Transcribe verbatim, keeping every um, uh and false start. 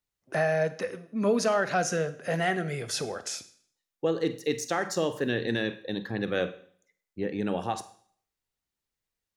Uh, Mozart has a an enemy of sorts. Well, it it starts off in a in a in a kind of a you know a hosp-